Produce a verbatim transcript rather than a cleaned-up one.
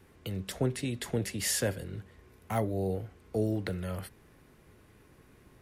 in twenty twenty-seven, I will old enough